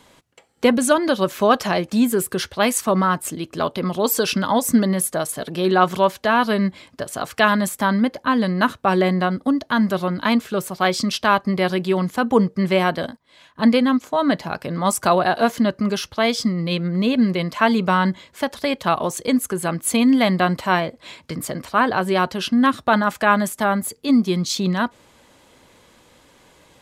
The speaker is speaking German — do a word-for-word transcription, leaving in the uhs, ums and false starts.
Der besondere Vorteil dieses Gesprächsformats liegt laut dem russischen Außenminister Sergei Lawrow darin, dass Afghanistan mit allen Nachbarländern und anderen einflussreichen Staaten der Region verbunden werde. An den am Vormittag in Moskau eröffneten Gesprächen nehmen neben den Taliban Vertreter aus insgesamt zehn Ländern teil, den zentralasiatischen Nachbarn Afghanistans, Indien, China,